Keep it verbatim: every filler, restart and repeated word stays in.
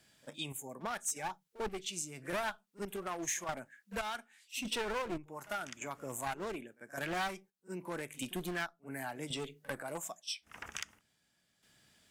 informația, o decizie grea într-una ușoară, dar și ce rol important joacă valorile pe care le ai în corectitudinea unei alegeri pe care o faci.